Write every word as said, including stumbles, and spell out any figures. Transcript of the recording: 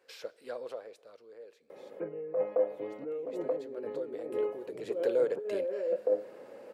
ja osa heistä asui Helsingissä. Niistä ensimmäinen toimihenkilö kuitenkin sitten löydettiin